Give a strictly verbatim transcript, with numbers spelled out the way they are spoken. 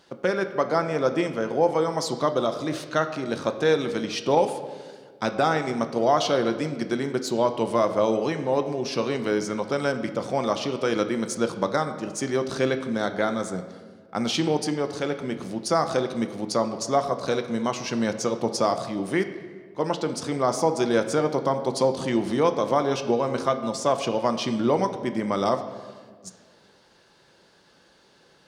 מטפלת בגן ילדים ורוב היום עסוקה בלהחליף קקי, לחתל ולשטוף, עדיין אם את רואה שהילדים גדלים בצורה טובה וההורים מאוד מאושרים וזה נותן להם ביטחון להשאיר את הילדים אצלך בגן, תרצי להיות חלק מהגן הזה. אנשים רוצים להיות חלק מקבוצה, חלק מקבוצה מוצלחת, חלק ממשהו שמייצר תוצאה חיובית. כל מה שאתם צריכים לעשות זה לייצר את אותן תוצאות חיוביות, אבל יש גורם אחד נוסף שרוב האנשים לא מקפידים עליו,